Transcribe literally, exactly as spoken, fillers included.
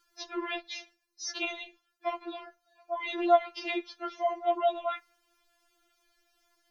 The rich, skinny, popular, or even other kids perform the relevant